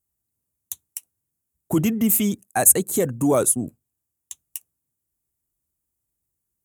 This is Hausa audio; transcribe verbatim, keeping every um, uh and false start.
Kududdufi a tsakiyar duwatsu